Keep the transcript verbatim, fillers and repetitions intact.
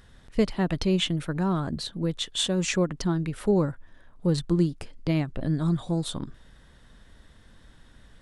fit habitation for gods, which so short a time before was bleak, damp, and unwholesome.